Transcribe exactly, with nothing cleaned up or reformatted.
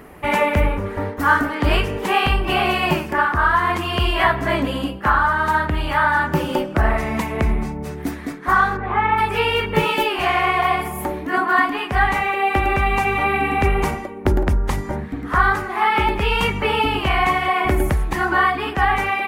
हम लिखेंगे कहानी अपनी कामयाबी पर, हम हैं जीपीएस नुमालीगढ़, हम हैं जीपीएस नुमालीगढ़।